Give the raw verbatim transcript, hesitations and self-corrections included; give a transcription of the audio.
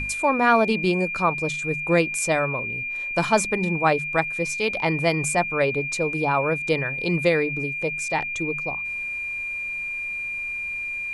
This formality being accomplished with great ceremony, the husband and wife breakfasted and then separated till the hour of dinner, invariably fixed at two o'clock.